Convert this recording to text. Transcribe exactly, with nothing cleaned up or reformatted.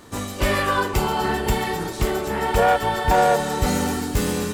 Here are more little children.